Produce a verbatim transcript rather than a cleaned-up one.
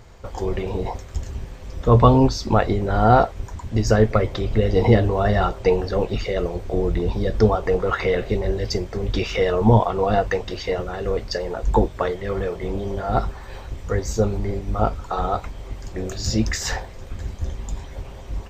recording hi to bang ma ina design pai ki kle jen hi anwa ya teng jong i khelong coding hi atunga teng ber khel kin le chin tun ki khel mo anwa ya teng ki khel lai loi chaina ko pai leu leu ding ina prism ma a music